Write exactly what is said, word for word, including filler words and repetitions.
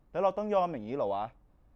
แล้วเราต้องยอมอย่างนี้เหรอวะ